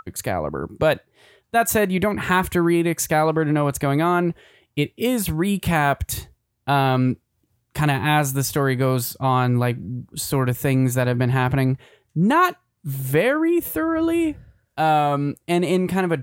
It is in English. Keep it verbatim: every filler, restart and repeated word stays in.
Excalibur. But that said, you don't have to read Excalibur to know what's going on. It is recapped um, kind of as the story goes on, like sort of things that have been happening. Not very thoroughly, um, and in kind of a